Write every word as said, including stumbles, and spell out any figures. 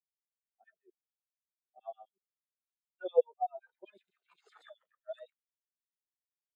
I do. Um, so uh, twenty twenty-two, right?